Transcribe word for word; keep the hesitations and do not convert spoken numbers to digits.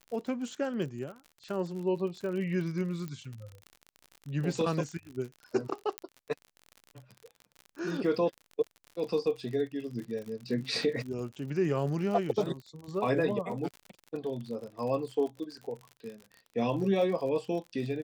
otobüs gelmedi ya. Şansımıza otobüs gelmedi. Yürüdüğümüzü düşün böyle. Gibi otostop sahnesi gibi. İyi kötü otostop çekerek yürüdük yani. Yapacak bir şey. Ya, bir de yağmur yağıyor şansımıza. Aynen ama... yağmur oldu zaten. Havanın soğukluğu bizi korkuttu yani. Yağmur yağıyor, hava soğuk, gecenin